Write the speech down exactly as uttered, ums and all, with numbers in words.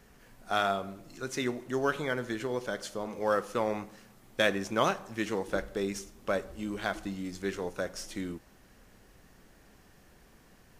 Um, let's say you're, you're working on a visual effects film or a film that is not visual effect based, but you have to use visual effects to